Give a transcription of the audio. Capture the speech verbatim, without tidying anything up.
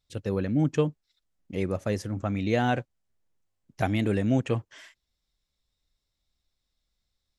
eso te duele mucho, eh, va a fallecer un familiar, también duele mucho.